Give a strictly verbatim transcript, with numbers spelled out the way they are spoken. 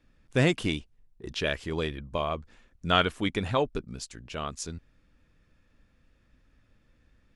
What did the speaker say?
"Thank ye," ejaculated Bob. "Not if we can help it, Mister Johnson."